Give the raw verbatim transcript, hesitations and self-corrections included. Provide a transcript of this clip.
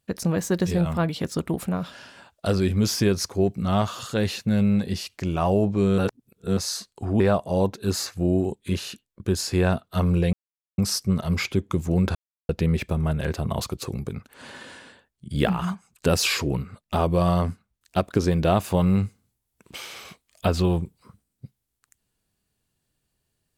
Weißt du, deswegen ja. frage ich jetzt so doof nach. Also ich müsste jetzt grob nachrechnen. Ich glaube, dass Husum der Ort ist, wo ich bisher am längsten am Stück gewohnt habe, seitdem ich bei meinen Eltern ausgezogen bin. Ja, mhm. das schon. Aber abgesehen davon, also